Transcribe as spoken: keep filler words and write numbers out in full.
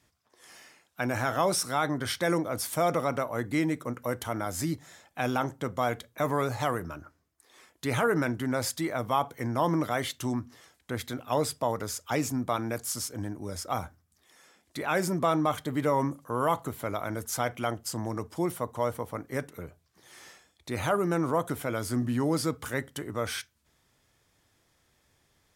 Eine herausragende Stellung als Förderer der Eugenik und Euthanasie erlangte bald Averell Harriman. Die Harriman-Dynastie erwarb enormen Reichtum durch den Ausbau des Eisenbahnnetzes in den U S A. Die Eisenbahn machte wiederum Rockefeller eine Zeit lang zum Monopolverkäufer von Erdöl. Die Harriman-Rockefeller-Symbiose prägte über